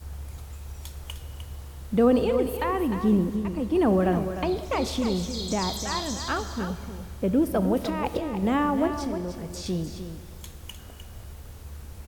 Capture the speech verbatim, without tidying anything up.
Da wani irin tsarin gini aka gina wurin? An gina shi ne da tsarin anko da dutsen wuta irin na wancan lokaci.